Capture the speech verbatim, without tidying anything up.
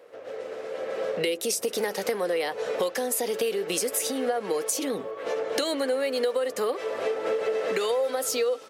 歴史的な建物や保管されている美術品はもちろん、ドームの上に登るとローマ市を